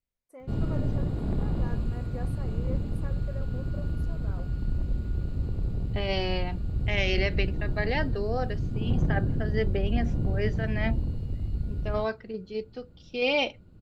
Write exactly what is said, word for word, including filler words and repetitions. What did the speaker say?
Sim, a gente não vai deixar ele desempregado, né? Ele já saiu e a gente sabe que ele é um bom profissional. É, é, ele é bem trabalhador, assim, sabe fazer bem as coisas, né? Então, eu acredito que